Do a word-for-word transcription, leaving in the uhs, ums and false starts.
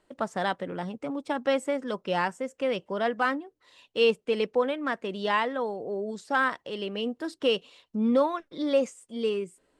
pasará, pero la gente muchas veces lo que hace es que decora el baño, este, le ponen material o, o usa elementos que no les, les